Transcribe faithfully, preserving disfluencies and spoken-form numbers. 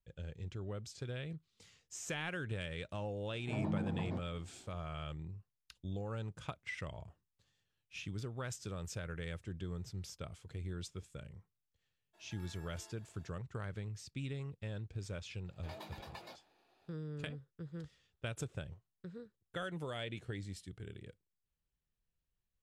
uh, interwebs today. Saturday, a lady by the name of um, Lauren Cutshaw. She was arrested on Saturday after doing some stuff. Okay, here's the thing. She was arrested for drunk driving, speeding, and possession of a pot. Mm, okay, mm-hmm. That's a thing. Mm-hmm. Garden variety, crazy, stupid idiot.